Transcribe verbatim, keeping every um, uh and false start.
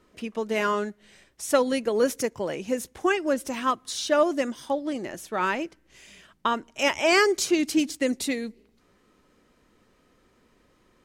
people down so legalistically. His point was to help show them holiness, right? Um, and, and to teach them to